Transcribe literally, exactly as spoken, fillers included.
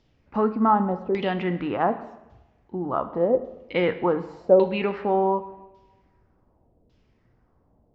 Pokemon Mystery Dungeon D X, loved it. It was so beautiful.